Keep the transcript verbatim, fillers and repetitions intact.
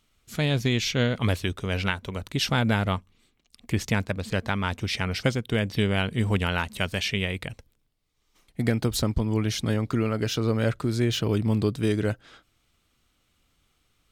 Fejezés, a Mezőköves látogat Kisvárdára. Krisztián, te beszéltél Mátyus János vezetőedzővel, ő hogyan látja az esélyeiket? Igen, több szempontból is nagyon különleges az a mérkőzés, ahogy mondod, végre